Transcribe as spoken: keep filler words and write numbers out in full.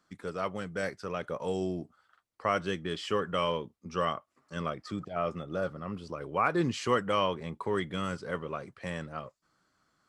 because I went back to like an old project that Short Dog dropped in like two thousand eleven. I'm just like, why didn't Short Dog and Corey Guns ever like pan out?